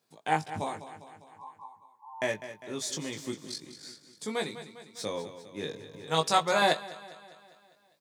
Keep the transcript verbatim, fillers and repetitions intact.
After party had it was too many frequencies. Too many. So yeah, yeah. And on top of that,